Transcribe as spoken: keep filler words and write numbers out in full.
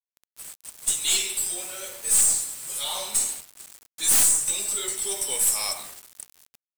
Die Nebenkrone ist braun bis dunkel purpurfarben.